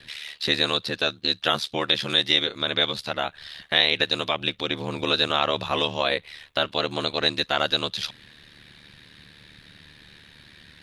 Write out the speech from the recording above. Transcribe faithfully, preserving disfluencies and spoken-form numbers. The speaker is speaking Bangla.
সেই জন্য হচ্ছে তার যে ট্রান্সপোর্টেশনের যে মানে ব্যবস্থাটা, হ্যাঁ, এটা যেন পাবলিক পরিবহনগুলো যেন আরো ভালো হয়। তারপরে মনে করেন যে তারা যেন হচ্ছে